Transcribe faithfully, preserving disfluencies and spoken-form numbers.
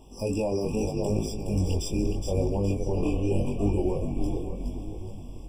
Hallado restos en Brasil, Paraguay, Bolivia, Uruguay.